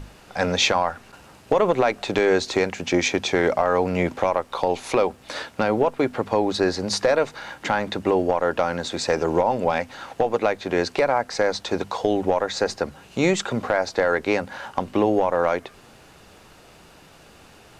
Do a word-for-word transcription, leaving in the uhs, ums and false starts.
in the shower. What I would like to do is to introduce you to our own new product called Flow. Now what we propose is, instead of trying to blow water down, as we say, the wrong way, what we'd like to do is get access to the cold water system, use compressed air again and blow water out